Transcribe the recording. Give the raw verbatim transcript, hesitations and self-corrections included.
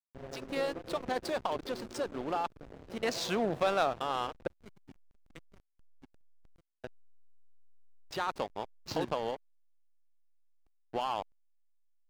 今天状态最好的就是正如啦，今天十五分了啊，加总哦，头头哦，哇哦，